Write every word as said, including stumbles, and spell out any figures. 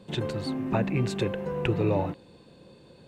but instead to the Lord.